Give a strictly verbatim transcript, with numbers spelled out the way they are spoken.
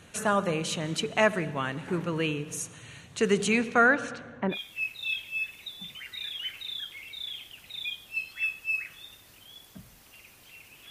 salvation to everyone who believes, to the Jew first and